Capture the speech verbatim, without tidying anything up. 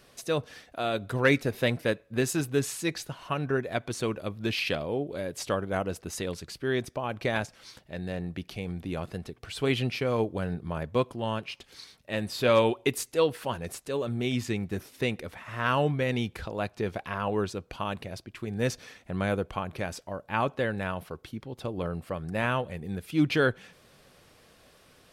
Still uh, great to think that this is the six hundredth episode of the show. It started out as the Sales Experience podcast and then became the Authentic Persuasion Show when my book launched. And so it's still fun. It's still amazing to think of how many collective hours of podcasts between this and my other podcasts are out there now for people to learn from now and in the future.